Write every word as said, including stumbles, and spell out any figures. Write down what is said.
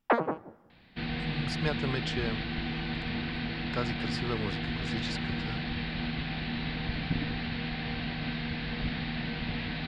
Смятаме, че тази красива музика, класическата,